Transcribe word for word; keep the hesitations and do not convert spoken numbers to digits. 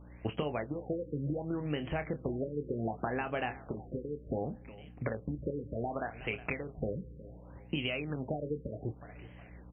Gustavo Vallejo, envíame un mensaje pegado con la palabra secreto, repite la palabra secreto, y de ahí me encargo para ti.